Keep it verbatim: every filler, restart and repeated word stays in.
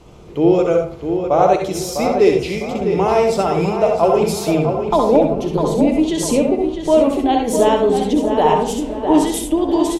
para que se dedique mais ainda ao ensino. Ao longo de dois mil e vinte e cinco, foram finalizados e divulgados os estudos